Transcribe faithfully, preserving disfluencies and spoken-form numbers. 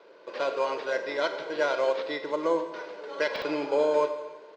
ਤਾਂ ਦੁਆਨ ਸੋਸਾਇਟੀ ਅੱਠ ਹਜ਼ਾਰ ਔਰ ਸਟਰੀਟ ਵੱਲੋਂ ਟੈਕਸ ਨੂੰ ਬਹੁਤ